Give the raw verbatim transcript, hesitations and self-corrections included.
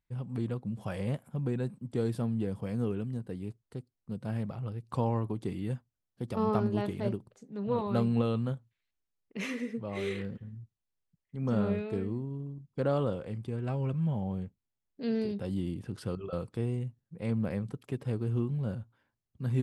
Cái hobby đó cũng khỏe, hobby đó chơi xong về khỏe người lắm nha, tại vì cái người ta hay bảo là cái core của chị á, cái trọng Ờ tâm của là chị nó phải, được đúng nó được rồi. nâng lên á. Rồi nhưng mà Trời ơi. kiểu cái đó là em chơi lâu lắm rồi. Kiểu Ừ. tại vì thực sự là cái em là em thích cái theo cái hướng là nó